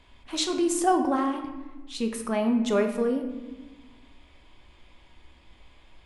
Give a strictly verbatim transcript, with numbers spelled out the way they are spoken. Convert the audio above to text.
"I shall be so glad," she exclaimed joyfully.